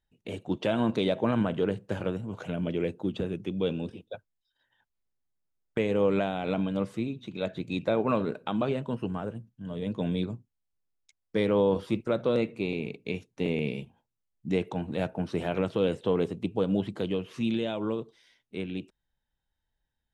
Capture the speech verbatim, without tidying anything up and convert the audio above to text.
Escuchan, aunque ya con las mayores tardes, porque la mayoría escucha ese tipo de música. Pero la, la menor sí, chi- la chiquita, bueno, ambas viven con sus madres, no viven conmigo. Pero sí trato de que, este, de, con- de aconsejarla sobre, sobre ese tipo de música. Yo sí le hablo, eh,